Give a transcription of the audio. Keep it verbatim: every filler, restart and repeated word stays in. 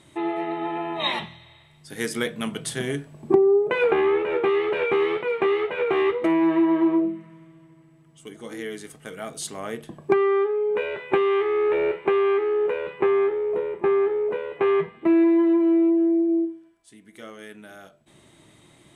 So here's lick number two. So what you've got here is, if I play without the slide, so you'd be going uh,